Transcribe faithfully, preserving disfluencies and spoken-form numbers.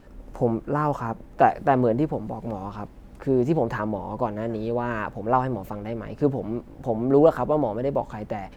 ผมเล่าครับแต่แต่เหมือนที่ผมบอกหมอครับคือที่ผมถามหมอก่อนหน้านี้ว่าผมเล่าให้หมอฟังได้ไหมคือผมผมรู้แล้วครับว่าหมอไม่ได้บอกใครแต่